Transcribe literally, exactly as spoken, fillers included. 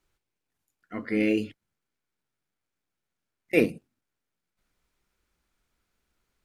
Ok. Sí.